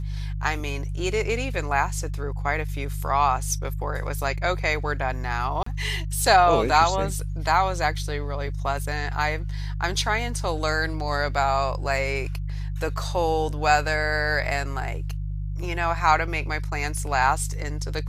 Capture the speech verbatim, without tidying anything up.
I mean, it, it even lasted through quite a few frosts before it was like, okay, we're done now. So oh, that was that was actually really pleasant. I'm I'm trying to learn more about like the cold weather and like, you know, how to make my plants last into the